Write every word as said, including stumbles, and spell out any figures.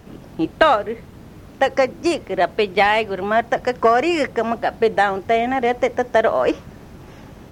Hitor tak kejik rapi jai gurmar tak ke kori ke mak pe daun tena rete tataroi